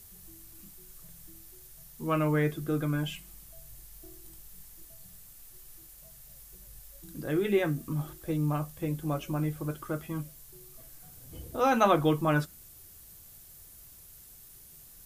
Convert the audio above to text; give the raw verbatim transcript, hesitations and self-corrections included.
run away to Gilgamesh. And I really am paying paying too much money for that crap here. Oh, another gold mine is